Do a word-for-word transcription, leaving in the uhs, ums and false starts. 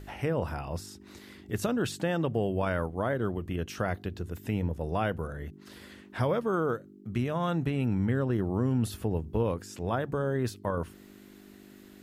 Hale House, it's understandable why a writer would be attracted to the theme of a library. However, beyond being merely rooms full of books, libraries are